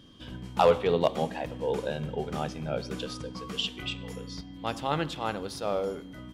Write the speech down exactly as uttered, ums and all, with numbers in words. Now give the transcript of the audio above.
I would feel a lot more capable in organising those logistics and distribution orders. My time in China was so